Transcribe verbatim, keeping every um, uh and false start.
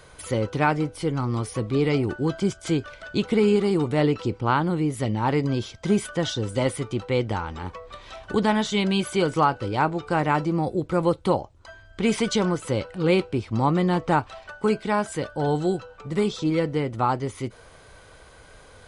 se tradicionalno sabiraju utisci i kreiraju veliki planovi za narednih trista šezdeset pet dana. U današnjoj emisiji od Zlata jabuka radimo upravo to. Prisjećamo se lepih momenata koji krase ovu dve hiljade dvadeset.